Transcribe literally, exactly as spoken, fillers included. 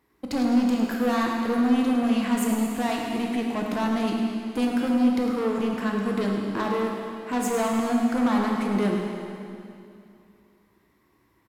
गोथैनि देंखोआ रोमै रोमै हाजोनिफ्राय रिपिखत्रानै देंखोनि दोहौ रिंखांहोदों आरो हाजोआवनो गोमालांफिनदों।